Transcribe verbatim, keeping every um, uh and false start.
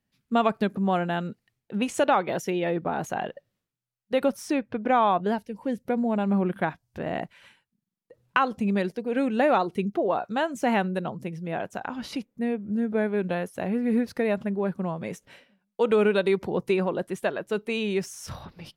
Man vaknar upp på morgonen. Vissa dagar så är jag ju bara så här. Det har gått superbra. Vi har haft en skitbra månad med Holy Crap. Allting är möjligt. Då rullar ju allting på. Men så händer någonting som gör att så här, oh shit, nu, nu börjar vi undra så här, hur, hur ska det egentligen gå ekonomiskt? Och då rullar det ju på åt det hållet istället. Så att det är ju så mycket